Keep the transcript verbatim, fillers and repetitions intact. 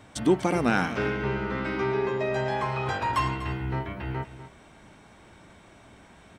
do Paraná.